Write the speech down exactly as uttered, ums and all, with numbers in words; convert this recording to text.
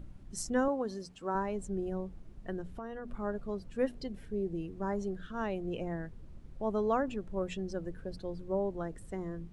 The snow was as dry as meal, and the finer particles drifted freely, rising high in the air, while the larger portions of the crystals rolled like sand.